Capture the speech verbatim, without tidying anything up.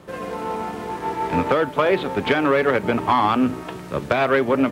In the third place, if the generator had been on, the battery wouldn't have